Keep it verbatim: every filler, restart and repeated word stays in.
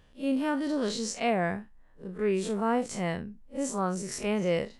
He inhaled the delicious air. The breeze revived him. His lungs expanded.